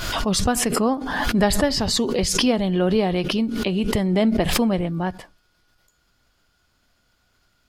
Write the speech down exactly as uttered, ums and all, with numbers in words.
Ospatzeko, dasta ezazu eskiaren lorearekin egiten den perfumeren bat.